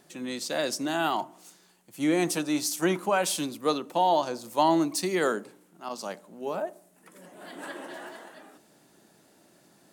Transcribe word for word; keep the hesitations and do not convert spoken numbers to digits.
And he says, now, if you answer these three questions, Brother Paul has volunteered. And I was like, what?